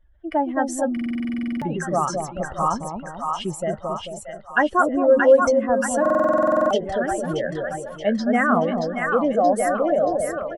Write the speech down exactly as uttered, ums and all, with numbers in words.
I think I have some cross, cross, she said. I thought we were going to have such a time here, and now it is all spoiled.